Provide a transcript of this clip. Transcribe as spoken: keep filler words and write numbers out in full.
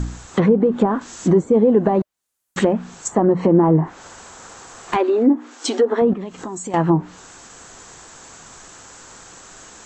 Rebecca, de serrer le bail. Plaît, ça me fait mal. Aline, tu devrais y penser avant.